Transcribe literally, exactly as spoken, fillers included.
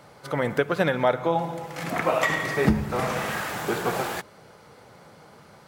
Comenté pues en el marco...